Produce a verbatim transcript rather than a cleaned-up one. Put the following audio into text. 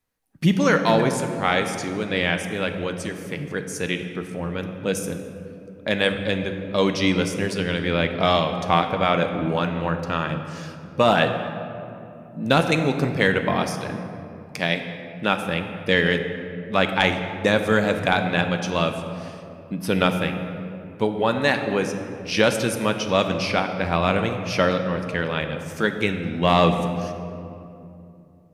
People are always surprised too when they ask me like, "What's your favorite city to perform in?" Listen, and ev- and the O G listeners are gonna be like, "Oh, talk about it one more time," but nothing will compare to Boston. Okay, nothing. There, like I never have gotten that much love, so nothing. But one that was just as much love and shocked the hell out of me, Charlotte, North Carolina. Friggin' love